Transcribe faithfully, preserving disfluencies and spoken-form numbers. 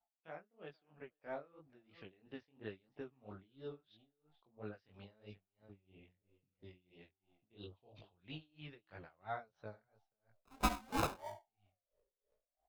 Caldo es un recado de diferentes ingredientes molidos, como la semilla de, de, de, del jonjolí, de calabaza,